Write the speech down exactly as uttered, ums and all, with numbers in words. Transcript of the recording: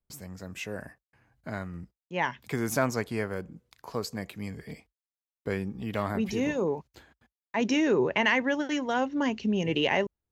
things, I'm sure. Um, yeah. Because it sounds like you have a close-knit community, but you don't have we people. We do. I do. And I really love my community. I